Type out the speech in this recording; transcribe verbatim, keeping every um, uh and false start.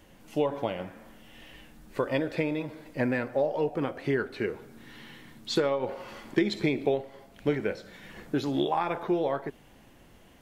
floor plan for entertaining, and then all open up here too. So these people, look at this. There's a lot of cool architecture.